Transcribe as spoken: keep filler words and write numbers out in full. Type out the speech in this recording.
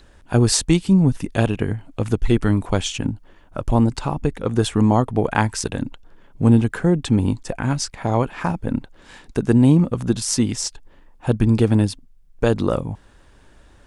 I was speaking with the editor of the paper in question upon the topic of this remarkable accident when it occurred to me to ask how it happened that the name of the deceased had been given as Bedloe.